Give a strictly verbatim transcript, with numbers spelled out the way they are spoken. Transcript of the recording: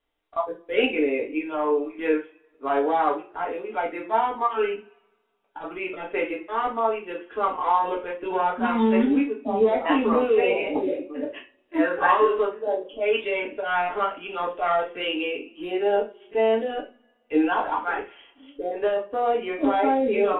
I was thinking it, you know, we just, like, wow, we, I, we like, did Bob Marley, I believe I said, did Bob Marley just come all up and through our conversation? Mm-hmm. We was talking yes, about what I'm saying. As all of us, like K J started, you know, started singing, get up, stand up, and I, I'm like, stand up for your right, you know,